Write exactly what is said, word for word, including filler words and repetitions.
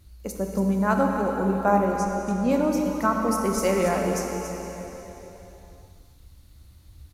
Está dominado por olivares, viñedos y campos de cereales.